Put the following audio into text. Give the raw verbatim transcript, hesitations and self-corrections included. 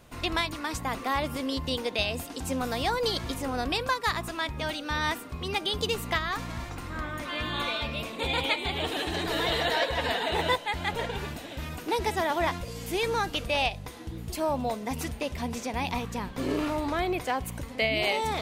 でまいりました。ガールズミーティングです。いつものようにいつものメンバーが集まっております。みんな元気ですか？はーい、元気です。なんかそらほら梅雨も明けて超もう夏って感じじゃない？あやちゃん。うん、もう毎日暑くて、ね、